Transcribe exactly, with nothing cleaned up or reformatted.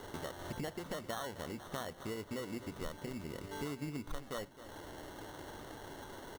It's not just our guys on each side, there's no leakage on Indian. There's even some guys